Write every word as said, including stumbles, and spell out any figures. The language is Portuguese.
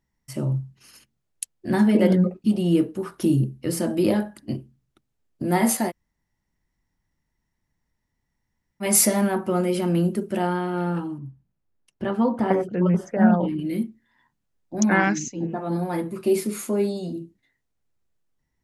Na verdade, eu Sim. não queria, porque eu sabia, nessa começando a planejamento para para voltar Aula às aulas presencial. online, né? Ah, Online. Eu sim. estava no online, porque isso foi